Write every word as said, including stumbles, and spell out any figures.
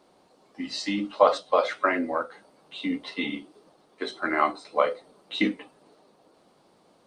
The C plus plus framework Qt is pronounced like cute.